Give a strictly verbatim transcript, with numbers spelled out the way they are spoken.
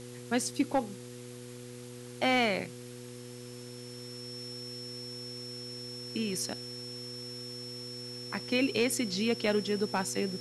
Mas ficou... É... Isso. Aquele, esse dia que era o dia do passeio do